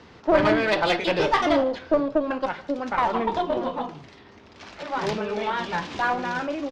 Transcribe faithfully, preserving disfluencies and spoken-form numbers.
ไม่ไม่ไม่อะไรกระเดิดพุงพุงมันก็พุงมันเป่ามันรู้มันรู้มากนะดาวนะไม่ได้รู้